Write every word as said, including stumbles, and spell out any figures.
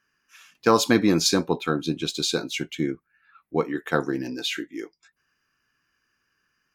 Tell us maybe in simple terms, in just a sentence or two, what you're covering in this review.